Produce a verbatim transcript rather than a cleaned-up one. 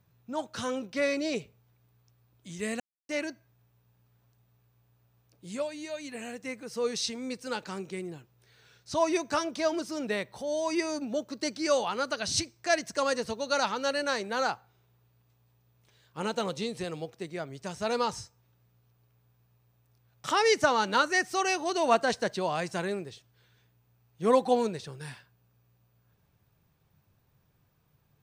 の関係に入れられている。いよいよ入れられていく、そういう親密な関係になる。そういう関係を結んで、こういう目的をあなたがしっかり捕まえてそこから離れないなら、あなたの人生の目的は満たされます。神様はなぜそれほど私たちを愛されるんでしょう。喜ぶんでしょうね。